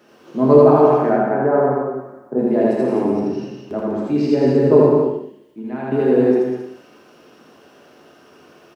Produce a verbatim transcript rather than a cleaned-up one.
Non nos vamos a quedar callados frente a estos abusos. La justicia es de todos y nadie debe